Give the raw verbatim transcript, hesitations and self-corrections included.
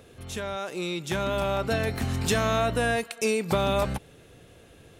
Csa i dziadek, dziadek i bab.